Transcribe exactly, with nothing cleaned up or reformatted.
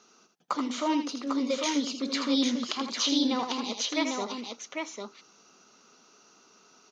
Confronted with the choice between cappuccino and espresso, and espresso,